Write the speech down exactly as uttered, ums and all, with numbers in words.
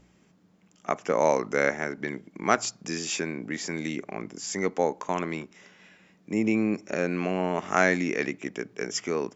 After all, there has been much decision recently on the Singapore economy needing a more highly educated and skilled